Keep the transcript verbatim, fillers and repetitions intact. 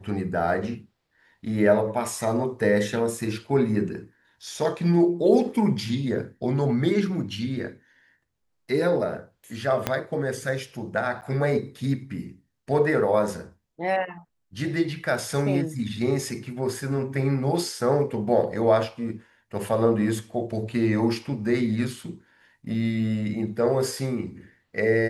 oportunidade e ela passar no teste, ela ser escolhida. Só que no outro dia, ou no mesmo dia, ela já vai começar a estudar com uma equipe poderosa, É, de dedicação e sim. exigência que você não tem noção. Tô, bom, eu acho que estou falando isso co- porque eu estudei isso e então assim.